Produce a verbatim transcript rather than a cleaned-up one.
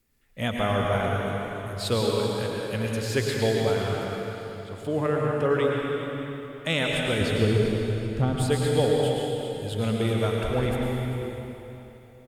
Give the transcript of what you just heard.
amp hour battery. So, and it's a six volt battery. So four hundred thirty amps basically times six volts is going to be about twenty